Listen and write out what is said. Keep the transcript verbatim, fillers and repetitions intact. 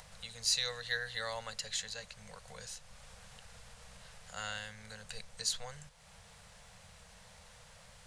you can see over here, here are all my textures I can work with. I'm going to pick this one.